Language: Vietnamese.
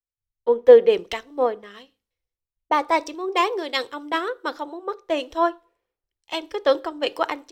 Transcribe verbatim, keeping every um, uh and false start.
Uông Tư Điềm cắn môi nói, bà ta chỉ muốn đá người đàn ông đó mà không muốn mất tiền thôi. Em cứ tưởng công việc của anh